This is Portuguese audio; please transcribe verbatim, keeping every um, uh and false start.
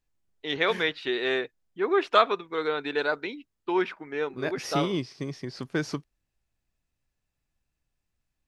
E realmente, é... e eu gostava do programa dele, era bem tosco mesmo, eu Né? gostava. Sim, sim, sim, super, super.